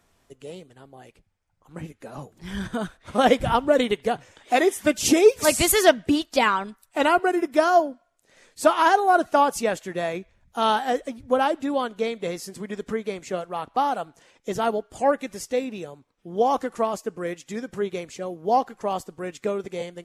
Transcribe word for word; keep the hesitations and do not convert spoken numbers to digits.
the game, and I'm like, I'm ready to go. like, I'm ready to go. And it's the Chiefs. Like, this is a beatdown. And I'm ready to go. So I had a lot of thoughts yesterday. Uh, what I do on game days, since we do the pregame show at Rock Bottom, is I will park at the stadium, walk across the bridge, do the pregame show, walk across the bridge, go to the game, then